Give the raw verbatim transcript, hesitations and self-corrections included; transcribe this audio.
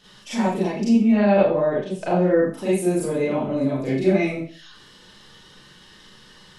trapped in academia or just other places where they don't really know what they're doing.